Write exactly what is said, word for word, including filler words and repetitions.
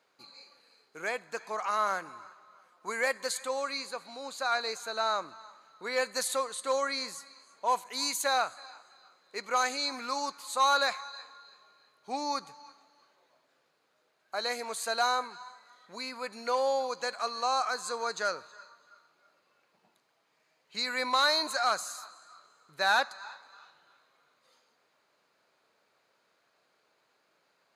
read the Quran. We read the stories of Musa alayhi salam. We read the so stories of Isa, Ibrahim, Lut, Saleh, Hud alayhimus salam. We would know that Allah Azza wa Jal, He reminds us that